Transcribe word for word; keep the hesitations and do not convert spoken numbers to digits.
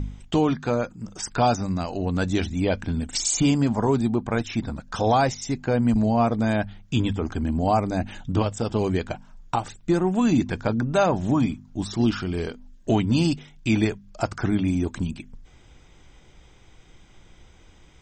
только сказано о Надежде Яковлевне, всеми вроде бы прочитано. Классика мемуарная, и не только мемуарная, двадцатого века. А впервые-то когда вы услышали о ней или открыли ее книги?